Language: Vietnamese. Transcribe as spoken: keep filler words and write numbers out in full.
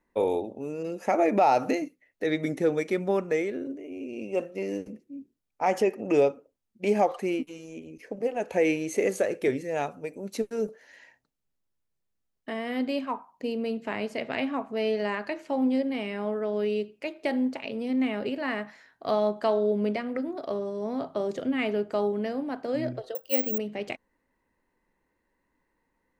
Ồ, ừ, khá bài bản đấy. Tại vì bình thường mấy cái môn đấy thì gần như ai chơi cũng được. Đi học thì không biết là thầy sẽ dạy kiểu như thế nào, mình cũng chưa. À, đi học thì mình phải sẽ phải học về là cách phông như thế nào, rồi cách chân chạy như thế nào, ý là ờ, cầu mình đang đứng ở ở chỗ này, rồi cầu nếu mà tới Ừ. ở chỗ kia thì mình phải chạy